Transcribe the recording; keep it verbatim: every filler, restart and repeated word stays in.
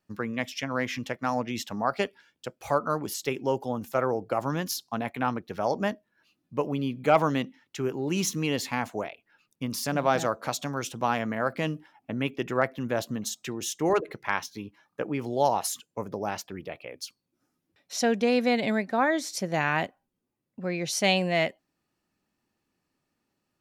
bring next generation technologies to market, to partner with state, local, and federal governments on economic development. But we need government to at least meet us halfway, incentivize okay. our customers to buy American, and make the direct investments to restore the capacity that we've lost over the last three decades. So, David, in regards to that, where you're saying that